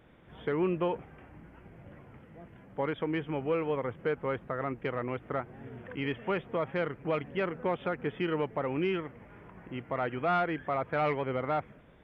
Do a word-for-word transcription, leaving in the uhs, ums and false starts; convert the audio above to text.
Segundo, por eso mismo vuelvo de respeto a esta gran tierra nuestra y dispuesto a hacer cualquier cosa que sirva para unir y para ayudar y para hacer algo de verdad